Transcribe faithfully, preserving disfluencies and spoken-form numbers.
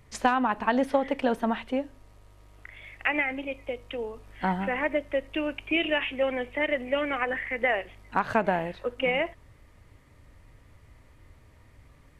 سامعة، تعلي صوتك لو سمحتي. أنا عملت تاتو، أه. فهذا التاتو كثير راح لونه، صار لونه على خضار. على خضار. أوكي.